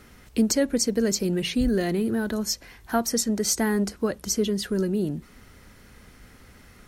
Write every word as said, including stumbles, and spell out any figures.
Interpretability in machine learning models helps us understand what decisions really mean.